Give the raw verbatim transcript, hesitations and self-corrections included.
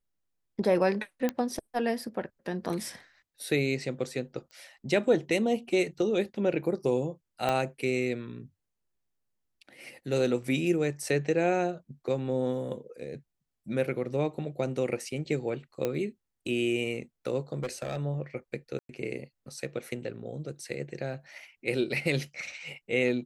Ya igual responsable de su parte, entonces. Sí, cien por ciento. Ya pues el tema es que todo esto me recordó a que mm, lo de los virus, etcétera, como eh, me recordó a como cuando recién llegó el COVID y todos conversábamos respecto de que, no sé, por el fin del mundo, etcétera, el, el, el